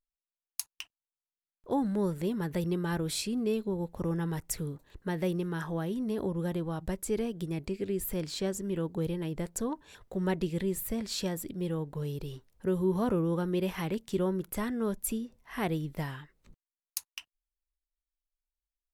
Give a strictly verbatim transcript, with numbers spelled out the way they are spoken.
Ũmũthĩ mathaa-inĩ ma rũcinĩ gũgũkorwo na matu. Mathaa-inĩ ma hwaĩ-inĩ ũrugarĩ wambatĩre nginya degrees Celsius mĩrongo ĩrĩ na ithatũ kuma degrees Celsius mĩrongo ĩrĩ. Rũhuho rũrũgamire harĩ kilomita noti harĩ ithaa.